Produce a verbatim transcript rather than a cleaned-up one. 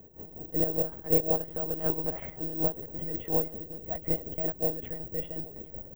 And then uh, I didn't want to sell the Nova, but I had like no choice. I can't afford the transmission.